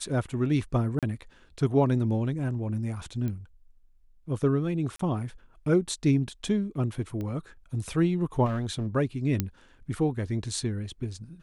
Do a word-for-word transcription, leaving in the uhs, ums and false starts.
after relief by Rennick, took one in the morning and one in the afternoon. Of the remaining five, Oates deemed two unfit for work and three requiring some breaking in before getting to serious business.